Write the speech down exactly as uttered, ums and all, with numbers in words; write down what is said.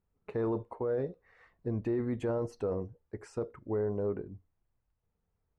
Caleb Quaye, and Davey Johnstone, except where noted.